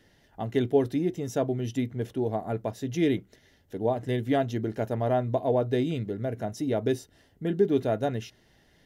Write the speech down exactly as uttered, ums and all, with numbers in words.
Anke l-portijiet jinsabu mill-ġdid miftuħa għal passiġġieri, filwaqt li l-vjaġġi bil-katamaran baqgħu għaddejjin bil-merkanzija biss mill-bidu ta' dan ix